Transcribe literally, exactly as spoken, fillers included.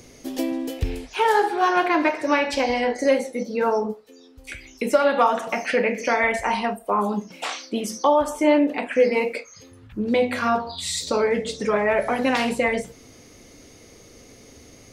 Hello everyone, welcome back to my channel. Today's video is all about acrylic dryers. I have found these awesome acrylic makeup storage dryer organizers.